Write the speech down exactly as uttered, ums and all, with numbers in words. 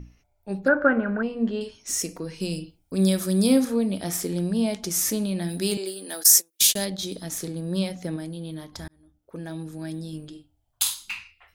Upepo ni mwingi siku hii. Unyevunyevu ni asilimia tisini na mbili na usimishaji asilimia themanini na tano. Kuna mvua nyingi.